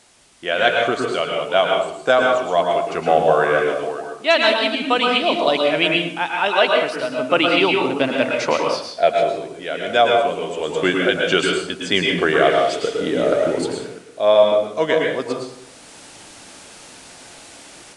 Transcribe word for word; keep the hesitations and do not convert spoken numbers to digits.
Yeah, that Chris Dunn, that was that was rough with Jamal Murray on the board. Yeah, and like even Buddy Hield, like I mean, I, I like Chris Dunn, but Buddy Hield would have been a better choice. Absolutely, yeah. I mean, that was one of those ones. We it just it seemed pretty obvious that he, uh, he wasn't. Um, okay, let's.